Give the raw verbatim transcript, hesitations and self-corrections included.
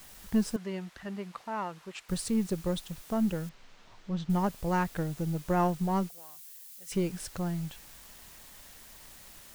thickness of the impending cloud which precedes a burst of thunder was not blacker than the brow of Magua as he exclaimed,